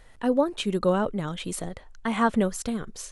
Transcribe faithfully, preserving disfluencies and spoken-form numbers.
"I want you to go out now," she said. "I have no stamps."